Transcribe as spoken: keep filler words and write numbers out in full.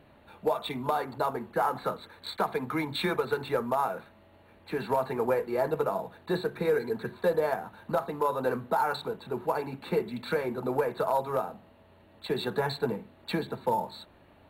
Watching mind-numbing dancers, stuffing green tubers into your mouth. Tears rotting away at the end of it all, disappearing into thin air, nothing more than an embarrassment to the whiny kid you trained on the way to Alderaan. Choose your destiny. Choose the Force.